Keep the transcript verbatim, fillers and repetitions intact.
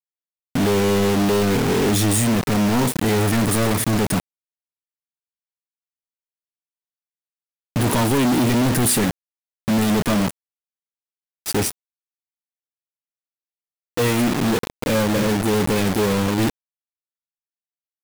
le, le, Jésus n'est pas mort et il reviendra à la fin des temps. Donc en gros, il, il est monté au ciel, mais il n'est pas mort. C'est ça. Et euh, de, de, de, oui.